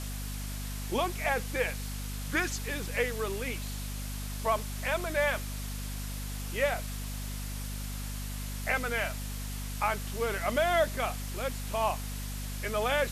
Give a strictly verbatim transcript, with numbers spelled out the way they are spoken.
Look at this. This is a release from Eminem. Yes, Eminem on Twitter. America, let's talk. In the last